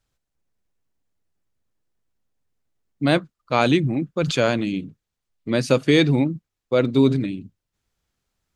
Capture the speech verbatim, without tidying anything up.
मैं काली हूँ पर चाय नहीं। मैं सफेद हूँ पर दूध नहीं।